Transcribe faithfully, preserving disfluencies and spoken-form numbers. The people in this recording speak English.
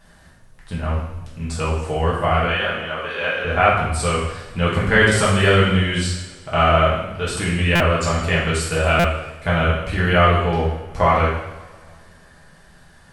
you know, until four or five a.m., you know, it, it happens. So, you know, compared to some of the other news, uh, the student media outlets on campus that have kind of periodical product